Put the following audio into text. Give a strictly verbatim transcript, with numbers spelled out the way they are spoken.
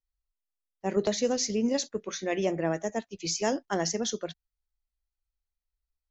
La rotació dels cilindres proporcionarien gravetat artificial en la seva superfície.